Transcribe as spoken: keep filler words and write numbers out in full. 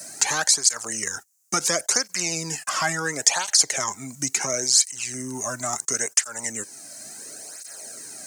taxes every year. But that could mean hiring a tax accountant because you are not good at turning in your